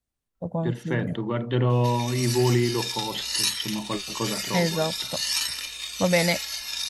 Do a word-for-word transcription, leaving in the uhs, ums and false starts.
lo consiglio. Perfetto, guarderò i voli low cost, insomma qualcosa trovo. Esatto. Va bene.